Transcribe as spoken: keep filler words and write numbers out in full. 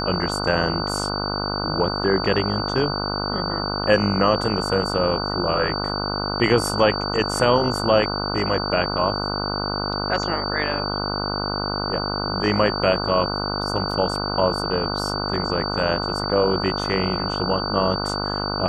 understand what they're getting into. Mm-hmm. And not in the sense of, like... Because, like, it sounds like they might back off. That's what I'm afraid of. Yeah. They might back off some false positives, things like that. It's like, oh, they changed and whatnot.